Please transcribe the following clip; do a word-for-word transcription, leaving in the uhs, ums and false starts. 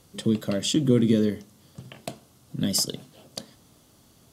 toy car should go together nicely.